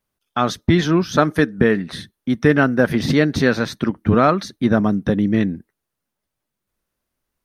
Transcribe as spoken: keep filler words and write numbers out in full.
Els pisos s'han fet vells i tenen deficiències estructurals i de manteniment.